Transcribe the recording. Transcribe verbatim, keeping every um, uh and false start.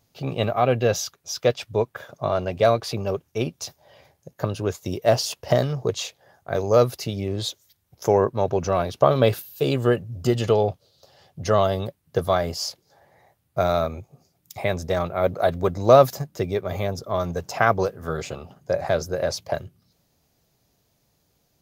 in Autodesk Sketchbook on the Galaxy Note eight. It comes with the S Pen, which I love to use for mobile drawings. Probably my favorite digital drawing device, um, hands down. I'd, I would love to, to get my hands on the tablet version that has the S Pen.